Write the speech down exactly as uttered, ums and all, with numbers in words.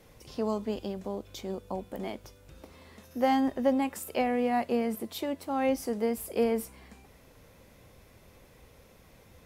he will be able to open it. Then the next area is the chew toy. So this is